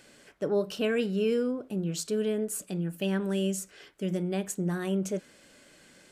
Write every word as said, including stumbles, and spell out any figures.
that will carry you and your students and your families through the next nine to